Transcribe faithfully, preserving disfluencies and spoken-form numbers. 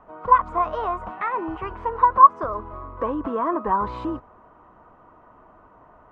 flaps her ears and drinks from her bottle. Baby Annabelle, she